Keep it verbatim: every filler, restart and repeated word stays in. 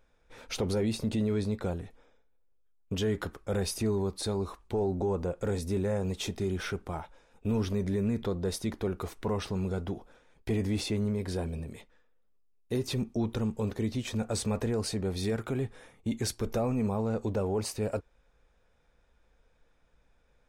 чтоб завистники не возникали. Джейкоб растил его целых полгода, разделяя на четыре шипа. Нужной длины тот достиг только в прошлом году, перед весенними экзаменами. Этим утром он критично осмотрел себя в зеркале и испытал немалое удовольствие от